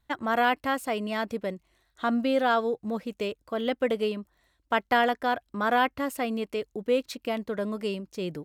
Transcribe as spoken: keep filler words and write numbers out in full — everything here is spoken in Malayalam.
മറാഠാ സൈന്യാധിപൻ ഹംബീറാവു മൊഹിതെ കൊല്ലപ്പെടുകയും പട്ടാളക്കാർ മറാഠാ സൈന്യത്തെ ഉപേക്ഷിക്കാൻ തുടങ്ങുകയും ചെയ്തു.